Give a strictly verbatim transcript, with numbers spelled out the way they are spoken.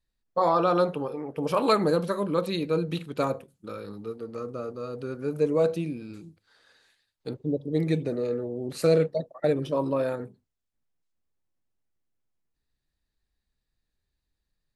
اه لا لا، انتوا انتوا ما شاء الله المجال بتاعكم دلوقتي ده البيك بتاعته، ده ده ده ده ده, ده, ده, ده دلوقتي ال... انتوا مطلوبين جدا يعني، والسالري بتاعكم عالي ما شاء الله يعني.